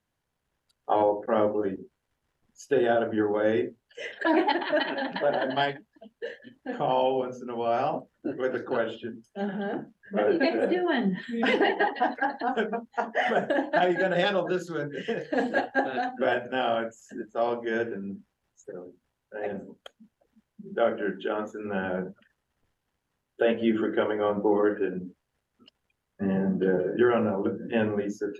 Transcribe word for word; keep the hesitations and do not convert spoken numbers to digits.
I'll probably stay out of your way, but I might call once in a while with a question. Uh-huh. What are you guys doing? How are you gonna handle this one? But no, it's it's all good, and so and Doctor Johnson, uh, thank you for coming on board, and and uh, you're on a and Lisa